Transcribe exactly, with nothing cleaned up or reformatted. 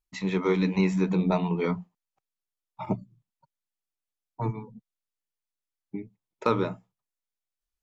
Bitince böyle ne izledim ben oluyor. Hı hı. Tabii.